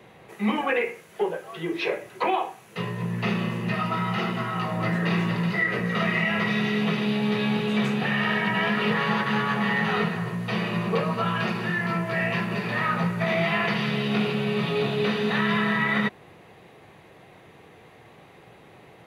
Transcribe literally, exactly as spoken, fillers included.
Moving it for the future. Come on!